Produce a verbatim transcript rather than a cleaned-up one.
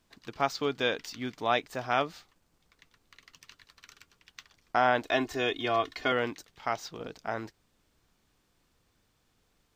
the password that you'd like to have, and enter your current password and